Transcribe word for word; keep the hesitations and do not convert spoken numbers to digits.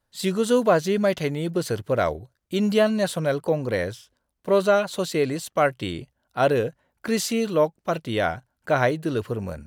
जिगुजौ बाजि मायथाइनि बोसोरफोराव इन्डियान नेशनेल कंग्रेस, प्रजा स'शियेलिस्ट पार्टी आरो कृषि ल'क पार्टीआ गाहाय दोलोफोरमोन।